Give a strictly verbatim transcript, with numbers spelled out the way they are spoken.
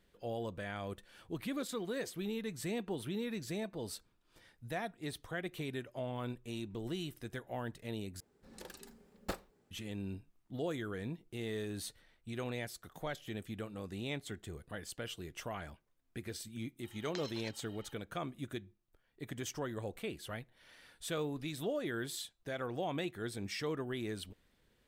all about, well, give us a list. We need examples. We need examples. That is predicated on a belief that there aren't any examples. In lawyering is you don't ask a question if you don't know the answer to it, right? Especially at trial, because you, if you don't know the answer, what's going to come, you could it could destroy your whole case, right? So these lawyers that are lawmakers, and Chaudhary is